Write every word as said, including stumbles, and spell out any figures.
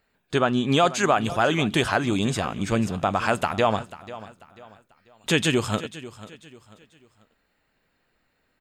对吧？你你要治吧，你怀了孕对孩子有影响，你说你怎么办？把孩子打掉吗？这这就很这就很这就很这就很。